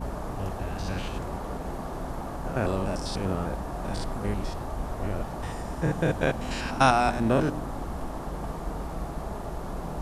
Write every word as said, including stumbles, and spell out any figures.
I love that shit on it. That's great. Yeah. uh, another